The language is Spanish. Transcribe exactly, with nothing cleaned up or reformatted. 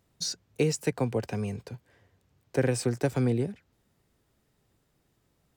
este comportamiento. ¿Te resulta familiar?